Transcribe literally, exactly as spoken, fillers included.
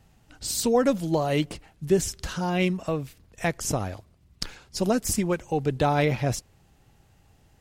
sort of like this time of exile. So let's see what Obadiah has.